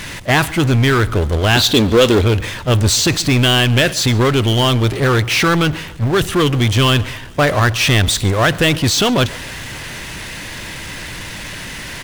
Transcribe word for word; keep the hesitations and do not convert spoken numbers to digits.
After the miracle, the lasting brotherhood of the sixty-nine Mets, he wrote it along with Eric Sherman, and we're thrilled to be joined by Art Shamsky. Art, thank you so much.